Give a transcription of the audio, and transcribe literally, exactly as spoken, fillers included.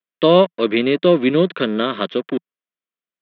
तो अभिनेतो विनोद खन्ना हाचो पूत.